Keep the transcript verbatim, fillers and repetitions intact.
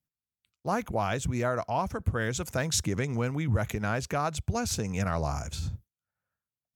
Likewise, we are to offer prayers of thanksgiving when we recognize God's blessing in our lives.